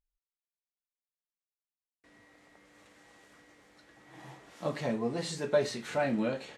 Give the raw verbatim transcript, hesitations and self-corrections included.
Okay, well this is the basic framework.